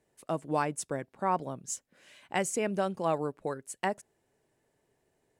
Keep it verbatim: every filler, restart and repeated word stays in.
of widespread problems. As Sam Dunklau reports, ex-